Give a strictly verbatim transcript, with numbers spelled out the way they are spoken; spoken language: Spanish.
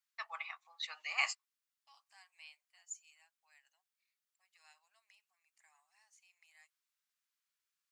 te pones en función de eso. Totalmente así, de acuerdo. Pues yo hago lo mismo, mi trabajo es así, mira.